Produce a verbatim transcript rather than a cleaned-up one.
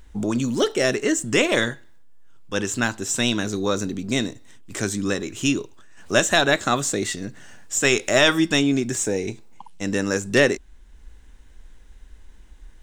But when you look at it, it's there, but it's not the same as it was in the beginning because you let it heal. Let's have that conversation. Say everything you need to say, and then let's dead it.